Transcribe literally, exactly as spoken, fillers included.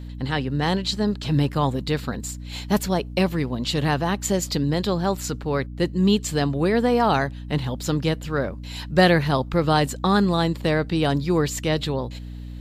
and how you manage them can make all the difference. That's why everyone should have access to mental health support that meets them where they are and helps them get through. BetterHelp provides online therapy on your schedule.